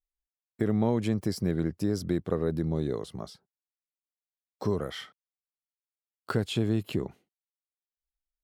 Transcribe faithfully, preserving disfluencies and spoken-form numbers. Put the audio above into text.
ir maudžiantis nevilties bei praradimo jausmas. Kur aš? Ką čia veikiu?